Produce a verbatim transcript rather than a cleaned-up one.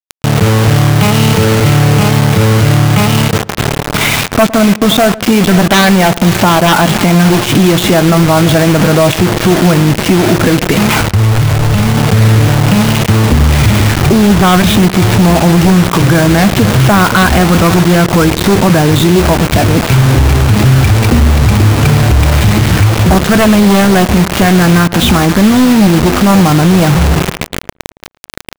Poštovani slušalci, dobar dan, ja sam Sara Arsenović i još jednom vam želim dobrodošlicu u emisiju U prvih pet. U završnici smo ovog junskog meseca, a evo događaja koji su obeležili ovu sedmicu. Otvorena je letnja scena na Tašmajdanu muziklom Mamma Mia.